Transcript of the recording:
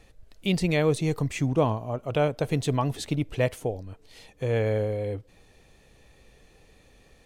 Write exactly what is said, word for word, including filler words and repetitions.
En ting er jo de her computere, og, og der, der findes jo mange forskellige platforme. Øh,